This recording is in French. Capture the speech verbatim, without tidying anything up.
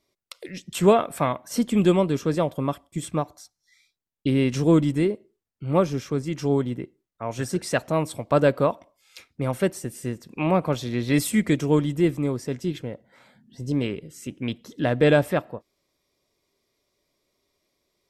Tu vois, enfin, si tu me demandes de choisir entre Marcus Smart et Jrue Holiday, moi, je choisis Jrue Holiday. Alors, je sais que certains ne seront pas d'accord, mais en fait, c'est, c'est... moi, quand j'ai, j'ai su que Jrue Holiday venait au Celtics, je me... j'ai dit, mais c'est mais la belle affaire, quoi.